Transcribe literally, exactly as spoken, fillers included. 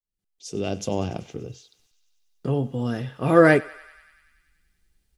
So that's all I have for this. Oh boy. All right.